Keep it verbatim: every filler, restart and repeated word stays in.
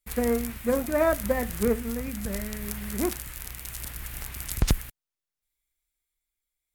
Say, don't you have that grizzly bear?